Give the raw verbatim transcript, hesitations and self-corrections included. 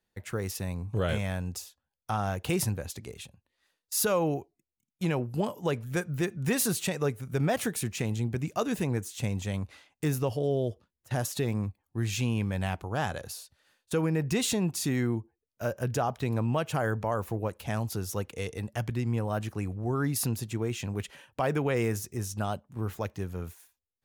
tracing right. and uh, case investigation. So, you know, what, like the, the, this is cha- like the metrics are changing, but the other thing that's changing is the whole testing regime and apparatus. So in addition to uh, adopting a much higher bar for what counts as like a, an epidemiologically worrisome situation, which by the way, is, is not reflective of